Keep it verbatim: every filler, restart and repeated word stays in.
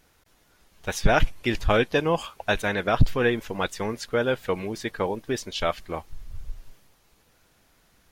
Das Werk gilt heute noch als eine wertvolle Informationsquelle für Musiker und Wissenschaftler.